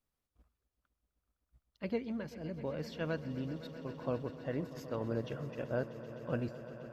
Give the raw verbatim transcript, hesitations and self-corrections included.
اگر این مسئله باعث شود لینوکس پرکاربردترین سیستم عامل جهان شود، عالی است.